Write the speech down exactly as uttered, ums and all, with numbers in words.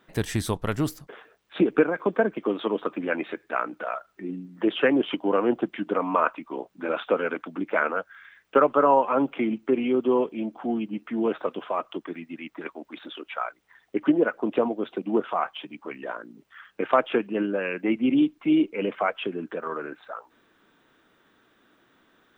metterci sopra, giusto? Sì, per raccontare che cosa sono stati gli anni settanta, il decennio sicuramente più drammatico della storia repubblicana, però però anche il periodo in cui di più è stato fatto per i diritti e le conquiste sociali. E quindi raccontiamo queste due facce di quegli anni, le facce del, dei diritti e le facce del terrore del sangue.